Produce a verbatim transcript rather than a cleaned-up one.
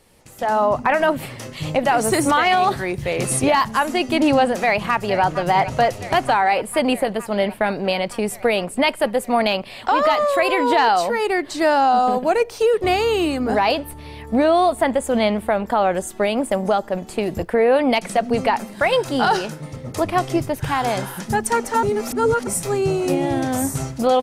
So I don't know if, if that was a smile. Angry face. Yeah. yeah, I'm thinking he wasn't very happy about the vet, but that's all right. Sydney sent this one in from Manitou Springs. Next up this morning, we've oh, got Trader Joe. Trader Joe. What a cute name. Right? Rule sent this one in from Colorado Springs, and welcome to the crew. Next up, we've got Frankie. Uh, Look how cute this cat is. That's how Tommy looks. Sleeps. Yeah. The little